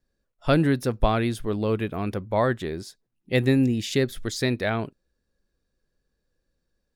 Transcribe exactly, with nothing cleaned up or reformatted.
Hundreds of bodies were loaded onto barges, and then these ships were sent out